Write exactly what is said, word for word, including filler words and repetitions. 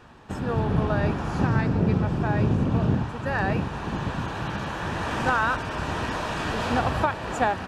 normally shining in my face, but today that is not a factor.